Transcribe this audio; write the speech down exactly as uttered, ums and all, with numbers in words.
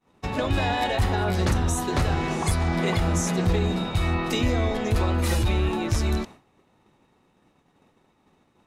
No matter how they toss the dice, it has to be the only one for me is you.